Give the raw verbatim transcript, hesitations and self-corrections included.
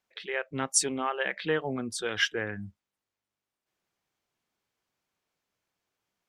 erklärt, nationale Erklärungen zu erstellen.